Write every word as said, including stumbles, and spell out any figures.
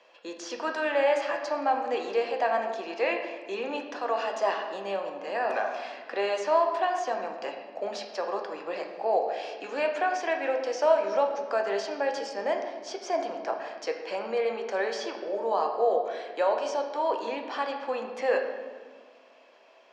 이 지구 둘레의 사천만 분의 일에 해당하는 길이를 일 미터로 하자 이 내용인데요. 네. 그래서 프랑스 혁명 때 공식적으로 도입을 했고 이후에 프랑스를 비롯해서 유럽 국가들의 신발 치수는 십 센티미터, 즉 백 밀리미터를 십오로 하고 여기서 또 일팔이 포인트.